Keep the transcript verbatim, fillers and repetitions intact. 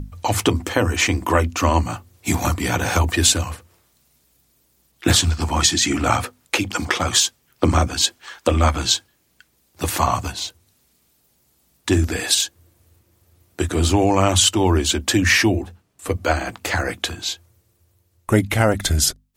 often perish in great drama. You won't be able to help yourself. Listen to the voices you love. Keep them close. The mothers, the lovers, the fathers. Do this, because all our stories are too short for bad characters. Great characters